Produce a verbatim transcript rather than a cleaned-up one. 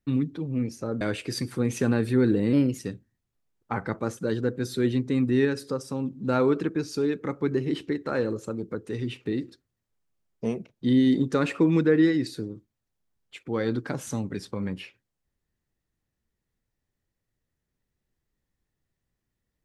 muito ruim, sabe? Eu acho que isso influencia na violência, a capacidade da pessoa de entender a situação da outra pessoa para poder respeitar ela, sabe? Para ter respeito. Sim. E então acho que eu mudaria isso, tipo, a educação, principalmente.